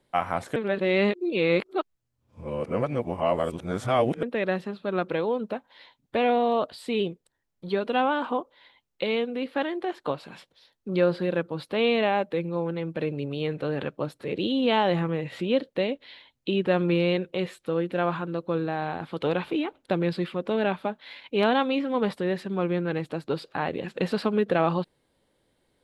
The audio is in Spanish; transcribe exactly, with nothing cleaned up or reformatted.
Ajá, es que Hablaré de esto. no, no, no puedo hablar de esa agua. Muchas gracias por la pregunta, pero sí, yo trabajo en diferentes cosas. Yo soy repostera, tengo un emprendimiento de repostería, déjame decirte, y también estoy trabajando con la fotografía, también soy fotógrafa, y ahora mismo me estoy desenvolviendo en estas dos áreas. Esos son mis trabajos.